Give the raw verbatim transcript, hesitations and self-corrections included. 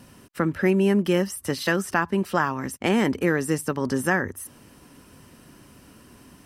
From premium gifts to show-stopping flowers and irresistible desserts,